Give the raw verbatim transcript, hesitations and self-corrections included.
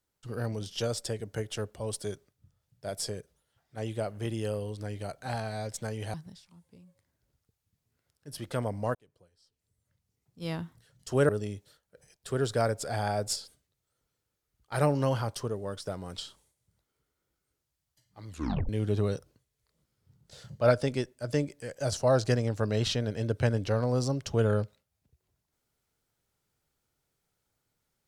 Instagram was just take a picture, post it, that's it. Now you got videos, now you got ads, now you have the shopping. It's become a marketplace. Yeah. Twitter really Twitter's got its ads. I don't know how Twitter works that much. I'm new to it. But I think it I think as far as getting information and independent journalism, Twitter